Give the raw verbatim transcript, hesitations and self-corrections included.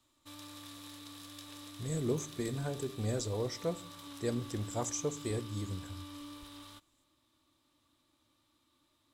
Mehr Luft beinhaltet mehr Sauerstoff, der mit dem Kraftstoff reagieren kann.